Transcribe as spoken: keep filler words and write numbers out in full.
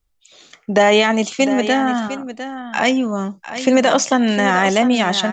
ده يعني الفيلم ده. ايوه، الفيلم ده اصلا عالمي عشان